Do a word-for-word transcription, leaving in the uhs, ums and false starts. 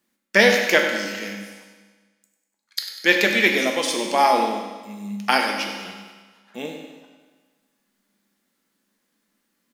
Per capire, per capire che l'Apostolo Paolo mh, ha ragione, mh?